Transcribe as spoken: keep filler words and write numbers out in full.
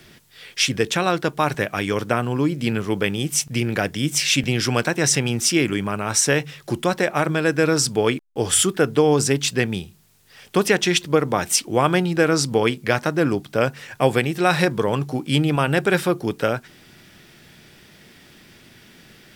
Și de cealaltă parte a Iordanului, din rubeniți, din gadiți și din jumătatea seminției lui Manase, cu toate armele de război, o sută douăzeci de mii. Toți acești bărbați, oameni de război, gata de luptă, au venit la Hebron cu inima neprefăcută